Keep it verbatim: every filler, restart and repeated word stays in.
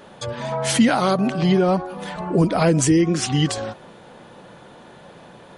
Vier Abendlieder und ein Segenslied